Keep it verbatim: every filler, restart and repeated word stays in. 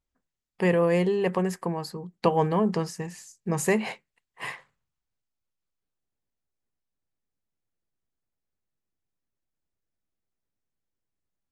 pero él le pones como su tono, entonces, no sé.